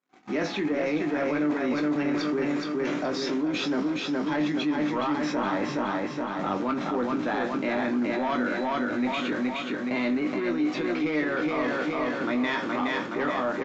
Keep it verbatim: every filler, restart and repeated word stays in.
Yesterday, Yesterday, I went over these plants with, with a solution of, of hydrogen peroxide, uh, one-fourth uh, of that, and, and water, water mixture, mixture, and it really took care of, of my nap, my nap. There are